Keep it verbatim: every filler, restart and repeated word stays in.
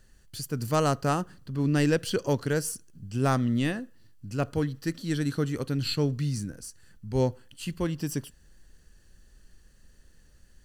przez te dwa lata to był najlepszy okres dla mnie, dla polityki, jeżeli chodzi o ten show biznes, bo ci politycy,